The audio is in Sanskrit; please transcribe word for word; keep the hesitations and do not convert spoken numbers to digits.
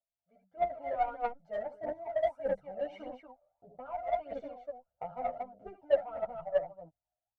विद्याधीनां जनसमूहस्य ध्वनिषु उपादेशेषु अहम् उद्विग्नः अभवम्।